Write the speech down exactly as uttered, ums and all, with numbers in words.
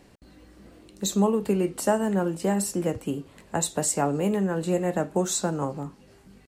És molt utilitzada en el jazz llatí, especialment en el gènere bossa nova.